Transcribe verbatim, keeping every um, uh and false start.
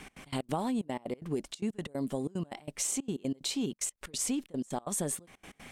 had volume added with Juvederm Voluma X C in the cheeks perceived themselves as